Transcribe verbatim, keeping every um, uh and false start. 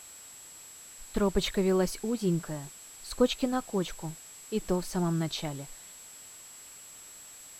Тропочка велась узенькая, с кочки на кочку, и то в самом начале.